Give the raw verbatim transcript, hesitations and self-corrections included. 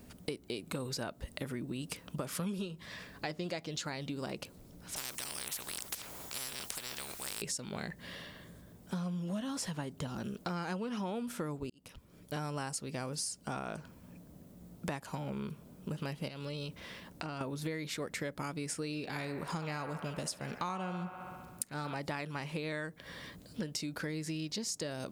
it, it goes up every week. But for me, I think I can try and do like five dollars a week and put it away somewhere. Um, what else have I done? Uh, I went home for a week. Uh, last week I was uh, back home with my family. Uh, it was a very short trip, obviously. I hung out with my best friend, Autumn. Um, I dyed my hair, nothing too crazy, just uh,